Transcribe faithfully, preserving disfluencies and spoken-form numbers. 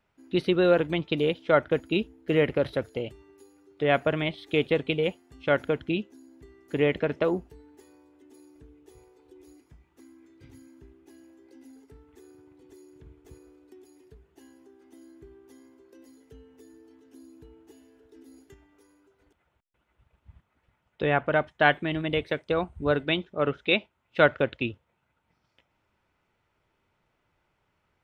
किसी भी वर्कबेंच के लिए शॉर्टकट की क्रिएट कर सकते हैं। तो यहाँ पर मैं स्केचर के लिए शॉर्टकट की क्रिएट करता हूँ। तो यहाँ पर आप स्टार्ट मेनू में देख सकते हो वर्कबेंच और उसके शॉर्टकट की।